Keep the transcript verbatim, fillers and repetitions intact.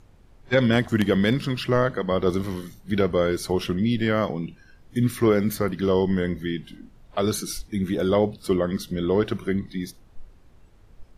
Sehr merkwürdiger Menschenschlag, aber da sind wir wieder bei Social Media und Influencer, die glauben irgendwie, alles ist irgendwie erlaubt, solange es mir Leute bringt, die es